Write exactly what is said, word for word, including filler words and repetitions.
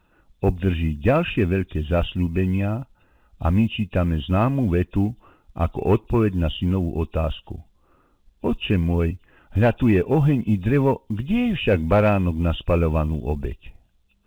obdrží ďalšie veľké zasľúbenia a my čítame známu vetu ako odpoveď na synovú otázku. Otče môj, hľa tu je oheň i drevo, kde je však baránok na spaľovanú obeť?